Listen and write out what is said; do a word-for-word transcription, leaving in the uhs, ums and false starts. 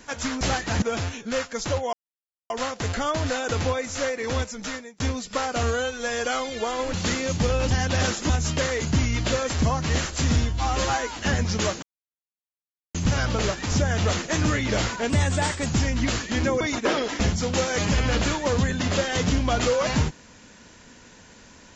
Juice like at the liquor store around the corner. The boys say they want some gin and juice, but I really don't want beer. But and that's my stay deep, cause talk is cheap. I like Angela, Pamela, Sandra, and Rita. And as I continue, you know Rita. So what can I do? I really bag you, my lord.